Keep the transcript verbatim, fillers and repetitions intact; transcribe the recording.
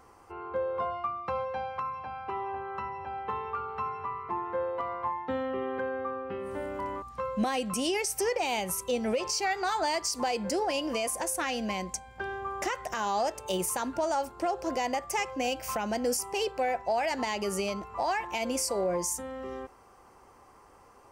My dear students, enrich your knowledge by doing this assignment. Cut out a sample of propaganda technique from a newspaper or a magazine or any source.